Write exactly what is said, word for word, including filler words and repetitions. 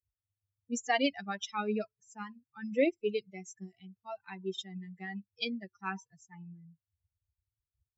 We studied about Chao Yok-san, Andre Philip Desker, and Paul Abishanagan in the class assignment.